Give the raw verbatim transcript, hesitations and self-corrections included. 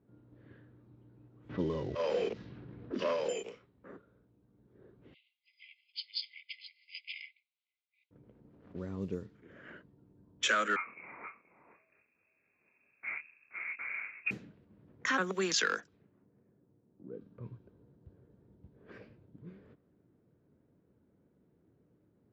Flow. Oh. Oh. Router. Chowder. Carlweiser. Redbone.